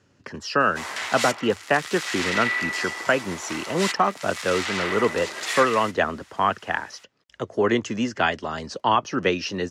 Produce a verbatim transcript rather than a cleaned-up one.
concern about the effective treatment on future pregnancy, and we'll talk about those in a little bit further on down the podcast. According to these guidelines, observation is